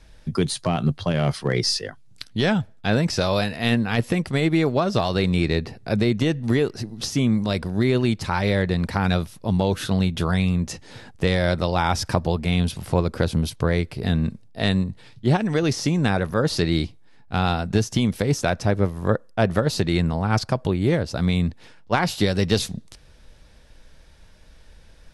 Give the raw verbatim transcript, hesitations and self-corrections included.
a good spot in the playoff race here. Yeah, I think so. And and I think maybe it was all they needed. Uh, they did re- seem like really tired and kind of emotionally drained there the last couple of games before the Christmas break. And and you hadn't really seen that adversity. Uh, this team faced that type of ver- adversity in the last couple of years. I mean, last year they just